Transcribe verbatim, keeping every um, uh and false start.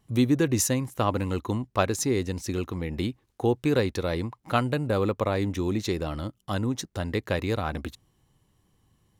വിവിധ ഡിസൈൻ സ്ഥാപനങ്ങൾക്കും പരസ്യ ഏജൻസികൾക്കും വേണ്ടി കോപ്പിറൈറ്ററായും കണ്ടന്റ് ഡെവലപ്പറായും ജോലി ചെയ്താണ് അനൂജ് തന്റെ കരിയർ ആരംഭിച്ചത്.